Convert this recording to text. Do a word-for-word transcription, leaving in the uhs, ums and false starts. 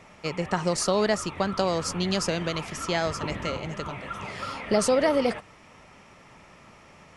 de estas dos obras y cuántos niños se ven beneficiados en este, en este contexto? Las obras de la escuela